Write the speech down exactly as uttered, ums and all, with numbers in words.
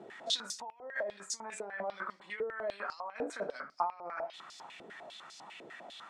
questions for, and as soon as I'm on the computer, I'll answer them. Uh,